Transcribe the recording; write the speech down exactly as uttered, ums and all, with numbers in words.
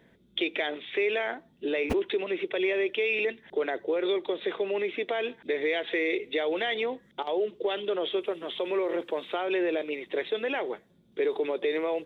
que cancela la ilustre Municipalidad de Keilen con acuerdo del Consejo Municipal desde hace ya un año, aun cuando nosotros no somos los responsables de la administración del agua. Pero como tenemos un